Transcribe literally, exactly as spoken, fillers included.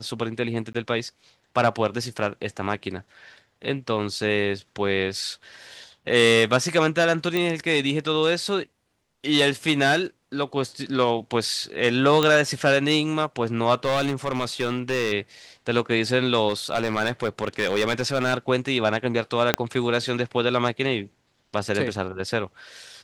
súper inteligentes del país para poder descifrar esta máquina. Entonces, pues, eh, básicamente Alan Turing es el que dirige todo eso y al final lo, cuesti- lo pues él logra descifrar Enigma, pues no a toda la información de, de lo que dicen los alemanes, pues porque obviamente se van a dar cuenta y van a cambiar toda la configuración después de la máquina y va a ser Sí. empezar desde cero.